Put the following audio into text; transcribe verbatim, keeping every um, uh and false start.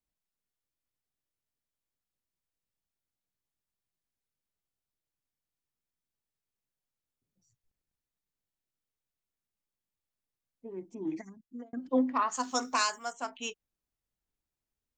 Sim, sim, já tivemos um caça-fantasma, só que